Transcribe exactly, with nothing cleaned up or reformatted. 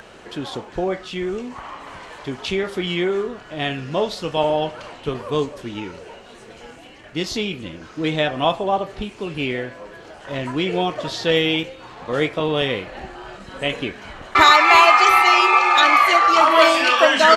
to support you, to cheer for you, and most of all, to vote for you. This evening, we have an awful lot of people here, and we want to say, break a leg. Thank you. Hi, Majesty. I'm Cynthia Green from